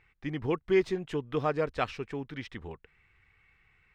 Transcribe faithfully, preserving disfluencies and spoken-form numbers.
তিনি ভোট পেয়েছেন চোদ্দ হাজার চারশো চৌত্রিশটি ভোট।